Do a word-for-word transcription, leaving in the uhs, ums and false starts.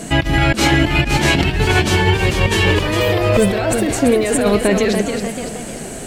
Здравствуйте, меня зовут Надежда.